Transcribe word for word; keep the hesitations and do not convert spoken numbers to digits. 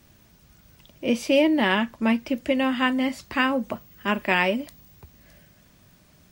Is hi yna ac mae tipyn o hanes pawb ar gael.